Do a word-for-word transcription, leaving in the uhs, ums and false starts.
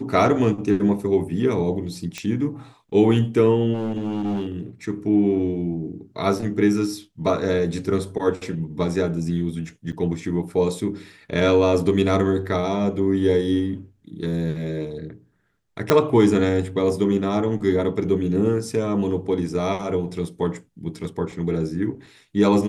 caro manter uma ferrovia ou algo no sentido, ou então, tipo, as empresas ba- eh, de transporte baseadas em uso de, de combustível fóssil, elas dominaram o mercado e aí eh, aquela coisa, né? Tipo, elas dominaram, ganharam predominância, monopolizaram o transporte, o transporte no Brasil, e elas